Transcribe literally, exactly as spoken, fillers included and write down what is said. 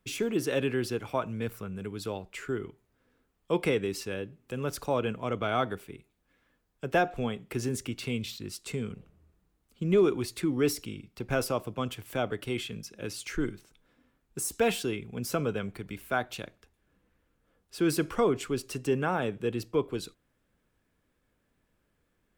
He assured his editors at Houghton Mifflin that it was all true. Okay, they said, then let's call it an autobiography. At that point, Kaczynski changed his tune. He knew it was too risky to pass off a bunch of fabrications as truth, especially when some of them could be fact-checked. So his approach was to deny that his book was